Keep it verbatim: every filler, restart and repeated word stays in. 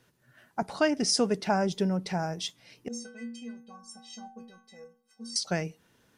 Après le sauvetage d'un otage, il se retire dans sa chambre d'hôtel, frustré.